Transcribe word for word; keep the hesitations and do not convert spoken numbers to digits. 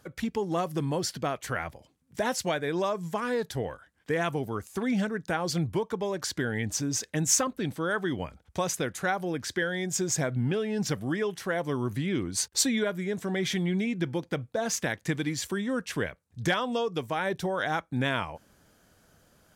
people love the most about travel. That's why they love Viator. They have over three hundred thousand bookable experiences and something for everyone. Plus, their travel experiences have millions of real traveler reviews, so you have the information you need to book the best activities for your trip. Download the Viator app now.